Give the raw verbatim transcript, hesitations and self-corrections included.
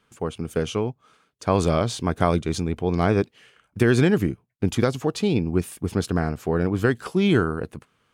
enforcement official tells us, my colleague Jason Leopold and I, that there's an interview in two thousand fourteen with, with Mister Manafort. And it was very clear at the